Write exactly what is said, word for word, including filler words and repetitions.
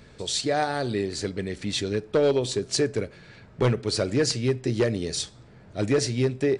sociales, el beneficio de todos, etcétera. Bueno, pues al día siguiente ya ni eso. Al día siguiente